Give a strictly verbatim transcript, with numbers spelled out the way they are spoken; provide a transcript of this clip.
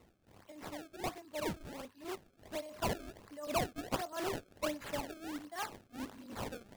En su última temporada en el club, Berejón logró nueve goles en segunda división.